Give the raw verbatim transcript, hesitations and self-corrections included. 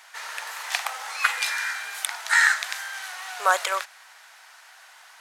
Motor